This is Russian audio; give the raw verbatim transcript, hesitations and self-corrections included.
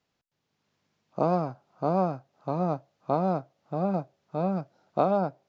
а а а а а а а